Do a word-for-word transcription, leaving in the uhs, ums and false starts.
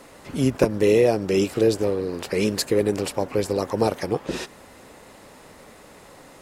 i també en vehicles dels veïns que venen dels pobles de la comarca, no?